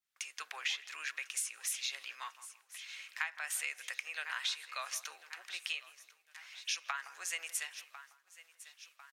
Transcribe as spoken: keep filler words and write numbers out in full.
Ti do boljše družbe, ki si jo vsi želimo. Kaj pa se je dotaknilo naših gostov v publiki? Župan Vuzenice.